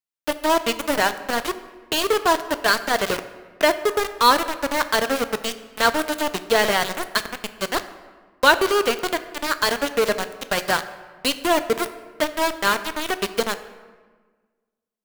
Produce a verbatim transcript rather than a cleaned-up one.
వివిధ రాష్ట్రాలు కేంద్రపాలిత ప్రాంతాలలో ప్రస్తుతం ఆరు వందల అరవై ఒకటి నవోదయ విద్యాలయాలను అనుమతించగా వాటిలో రెండు లక్షల అరవై వేల మందికి పైగా విద్యార్థులు ఉచితంగా నాణ్యమైన విద్యను